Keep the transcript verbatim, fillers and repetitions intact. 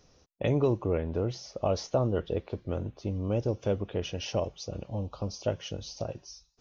Angle grinders are standard equipment in metal fabrication shops and on construction sites.